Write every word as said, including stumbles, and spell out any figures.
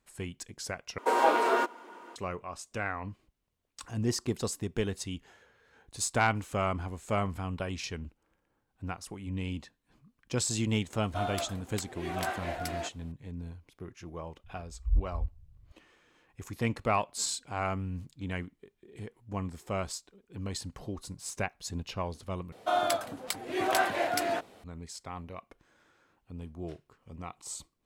feet, et cetera. Slow us down. And this gives us the ability to stand firm, have a firm foundation. And that's what you need. Just as you need firm foundation in the physical, you need firm foundation in, in the spiritual world as well. If we think about, um, you know, one of the first and most important steps in a child's development, and then they stand up and they walk, and that's